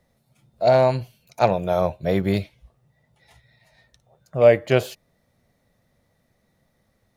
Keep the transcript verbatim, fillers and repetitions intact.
Um, I don't know. Maybe. Like, just